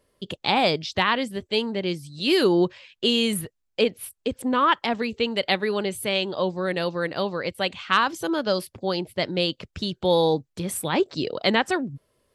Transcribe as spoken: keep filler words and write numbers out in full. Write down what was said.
edge. That is the thing that is you is it's, it's not everything that everyone is saying over and over and over. It's like, have some of those points that make people dislike you. And that's a